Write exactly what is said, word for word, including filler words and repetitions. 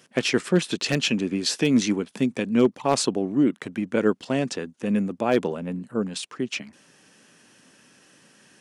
At your first attention to these things, you would think that no possible root could be better planted than in the Bible and in earnest preaching.